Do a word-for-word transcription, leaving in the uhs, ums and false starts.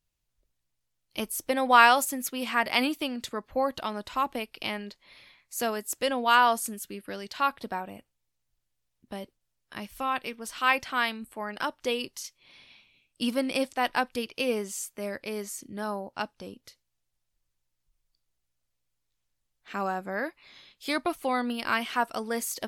It's been a while since we had anything to report on the topic, and so it's been a while since we've really talked about it. But I thought it was high time for an update, even if that update is, there is no update. However, here before me I have a list of